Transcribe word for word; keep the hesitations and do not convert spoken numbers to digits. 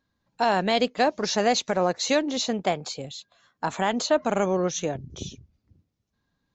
A Amèrica procedeix per eleccions i sentències; a França per revolucions.